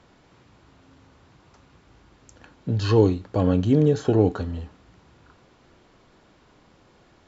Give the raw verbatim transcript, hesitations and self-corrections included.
джой помоги мне с уроками